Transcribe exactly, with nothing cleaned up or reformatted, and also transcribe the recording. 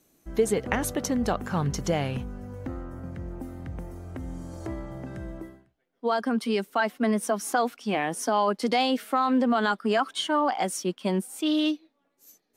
Visit asperton dot com today. Welcome to your five minutes of self-care. So today from the Monaco Yacht Show, as you can see,